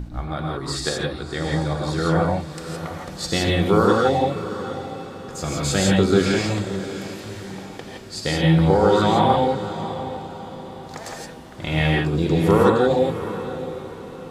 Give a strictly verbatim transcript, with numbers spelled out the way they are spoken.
I'm not very steady, but there we go, zero. Standing vertical, it's on the same position. Standing horizontal, and needle vertical.